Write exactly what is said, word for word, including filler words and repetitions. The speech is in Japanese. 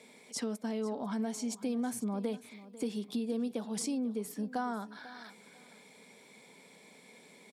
詳細をお話ししていますので、ぜひ聞いてみてほしいんですが、